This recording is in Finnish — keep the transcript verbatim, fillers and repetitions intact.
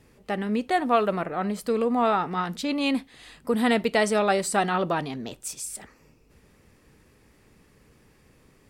että no miten Voldemort onnistui lumoamaan Ginin, kun hänen pitäisi olla jossain Albanian metsissä.